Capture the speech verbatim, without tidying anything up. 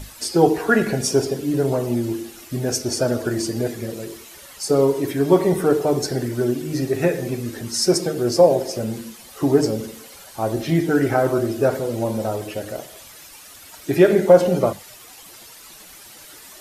still pretty consistent even when you, you miss the center pretty significantly. So if you're looking for a club that's going to be really easy to hit and give you consistent results, and who isn't, uh, the G thirty Hybrid is definitely one that I would check out. If you have any questions about it,